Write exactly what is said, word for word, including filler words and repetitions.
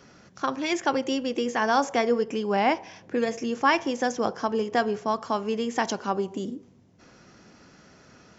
Complaints Committee meetings are now scheduled weekly where previously five cases were accumulated before convening such a committee